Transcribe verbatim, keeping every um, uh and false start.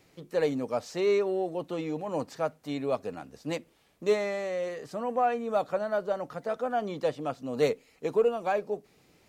言ったらいいのか、西欧語というものを使っているわけなんですね。でその場合には必ずあのカタカナにいたしますので、これが外国